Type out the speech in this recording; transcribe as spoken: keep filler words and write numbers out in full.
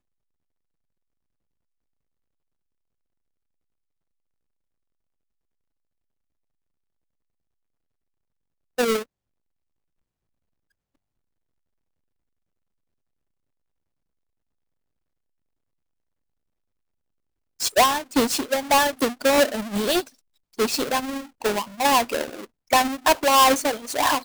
Ừ. Chị á, thì chị vẫn đang tìm cơ hội ở Mỹ. Thì chị đang cố gắng là, kiểu, đang apply xem là sẽ học